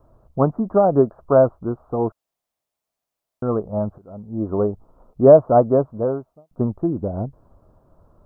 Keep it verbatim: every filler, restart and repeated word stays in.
When she tried to express this social, Shirley answered uneasily, "Yes, I guess there's something to that."